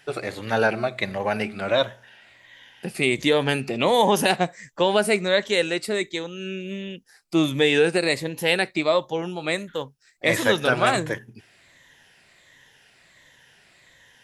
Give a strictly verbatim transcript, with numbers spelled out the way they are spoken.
Entonces, es una alarma que no van a ignorar. Definitivamente no, o sea, ¿cómo vas a ignorar que el hecho de que un, tus medidores de reacción se hayan activado por un momento? Eso no es normal. Exactamente.